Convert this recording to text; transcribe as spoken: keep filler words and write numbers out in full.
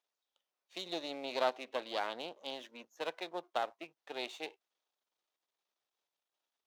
Figlio di immigrati italiani, è in Svizzera che Gottardi cresce